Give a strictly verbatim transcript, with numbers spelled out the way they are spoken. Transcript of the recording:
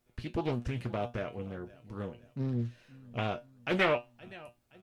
People don't think about that when they're brewing. Mm. Uh, I know